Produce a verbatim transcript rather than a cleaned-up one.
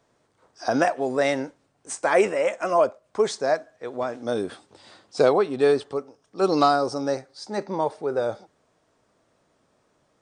and that will then stay there, and I push that, it won't move. So what you do is put little nails in there, snip them off with a